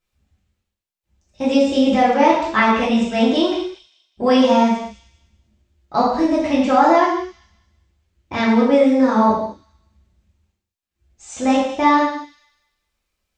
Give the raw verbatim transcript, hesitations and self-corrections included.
As you see, the red icon is blinking. We have opened the controller, and we will now select the